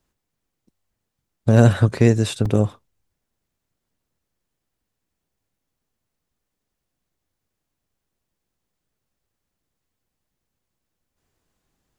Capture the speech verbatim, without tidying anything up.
Ja, okay, das stimmt auch.